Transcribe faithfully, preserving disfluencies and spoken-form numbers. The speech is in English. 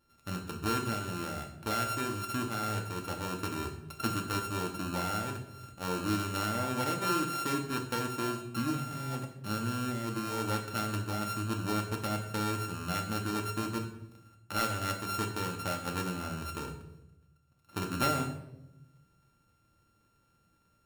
And if the bridge on the uh, plastic is too high, so it's a hole to you. Could your face a little too wide or really narrow? Whatever shape your face is, do you have any idea what kind of glasses would work with that face and not make it look stupid? I don't have to sit there and tell everything I understood. But if you don't,